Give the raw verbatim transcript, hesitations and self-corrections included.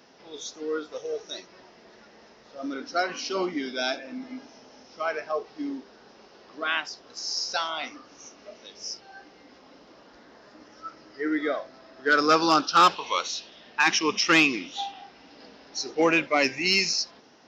full of stores, the whole thing. So I'm going to try to show you that and, and try to help you grasp the size of this. Here we go. We got a level on top of us. Actual trains supported by these